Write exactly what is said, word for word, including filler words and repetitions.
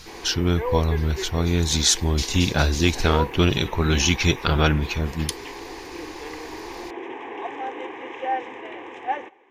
چوب پارامترهای زیست محیطی از یک تمدن اکولوژیک عمل می‌کردیم.